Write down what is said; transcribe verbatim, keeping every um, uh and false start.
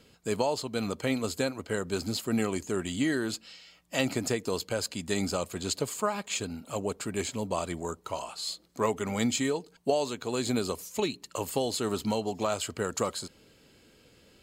They've also been in the paintless dent repair business for nearly thirty years and can take those pesky dings out for just a fraction of what traditional bodywork costs. Broken windshield? Walser Collision is a fleet of full-service mobile glass repair trucks.